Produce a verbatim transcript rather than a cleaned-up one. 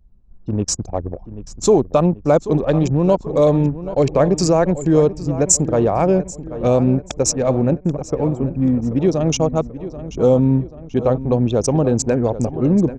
die nächsten Tage, Wochen. So, dann bleibt uns eigentlich nur noch, ähm, euch Danke zu sagen für die letzten drei Jahre, ähm, dass ihr Abonnenten wart bei uns und die, die Videos angeschaut habt. Ähm, wir danken noch Michael Sommer, der den Slam überhaupt nach Ulm